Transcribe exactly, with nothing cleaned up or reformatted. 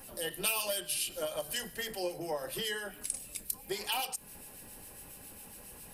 acknowledge uh, a few people who are here. The out